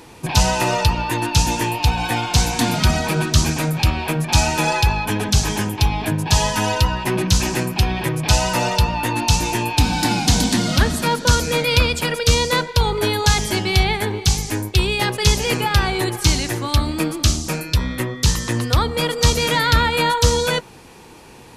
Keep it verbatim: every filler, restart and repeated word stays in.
Номер набирая, улыб...